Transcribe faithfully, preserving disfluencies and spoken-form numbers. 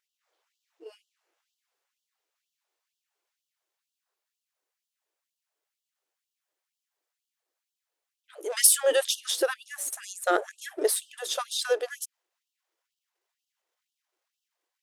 Mesut'uyla çalıştırabilirsin zaten ya. Mesut'uyla çalıştırabilirsin.